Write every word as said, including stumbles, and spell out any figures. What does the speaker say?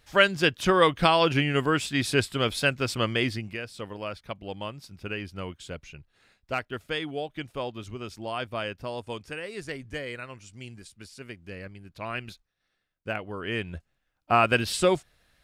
Friends at Touro College and University System have sent us some amazing guests over the last couple of months, and today's no exception. Doctor Faye Wolkenfeld is with us live via telephone. Today is a day, and I don't just mean the specific day, I mean the times that we're in, uh, that is so